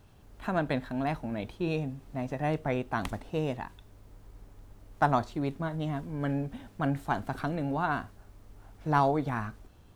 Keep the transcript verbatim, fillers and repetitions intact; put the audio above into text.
ถ้ามันเป็นครั้งแรกของนายที่นายจะได้ไปต่างประเทศอะตลอดชีวิตมากเนี่ยมันมันฝันสักครั้งหนึ่งว่าเราอยาก